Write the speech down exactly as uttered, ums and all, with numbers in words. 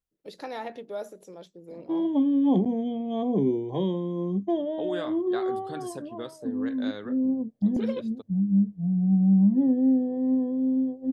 Ich kann ja Happy Birthday zum Beispiel singen auch. Oh ja, ja, du könntest Happy Birthday ra äh, rappen, tatsächlich.